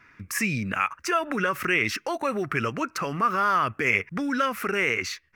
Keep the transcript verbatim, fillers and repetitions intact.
Psina tša Bula Fresh o kwe bophelo bo thoma gape. Bula Fresh.